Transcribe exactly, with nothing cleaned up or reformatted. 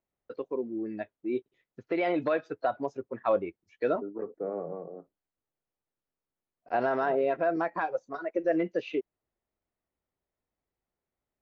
تخرج وانك ايه تستري يعني الفايبس بتاعت مصر تكون حواليك، مش كده؟ بالظبط، اه اه انا مع يعني فاهم معاك حق، بس معنى كده ان انت الشيء